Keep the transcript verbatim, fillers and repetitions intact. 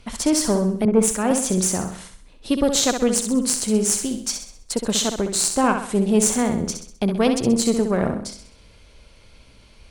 left his home and disguised himself. He put shepherd's boots to his feet, took a shepherd's staff in his hand, and went into the world.